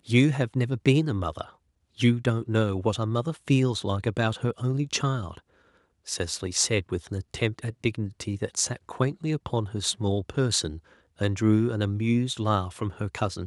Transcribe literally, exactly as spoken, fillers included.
You have never been a mother. You don't know what a mother feels like about her only child, Cecily said with an attempt at dignity that sat quaintly upon her small person and drew an amused laugh from her cousin.